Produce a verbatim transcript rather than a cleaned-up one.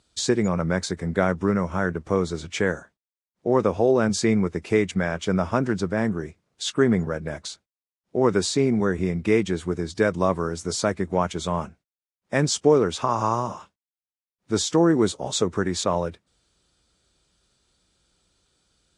sitting on a Mexican guy Bruno hired to pose as a chair. Or the whole end scene with the cage match and the hundreds of angry, screaming rednecks. Or the scene where he engages with his dead lover as the psychic watches on. End spoilers, ha ha ha. The story was also pretty solid.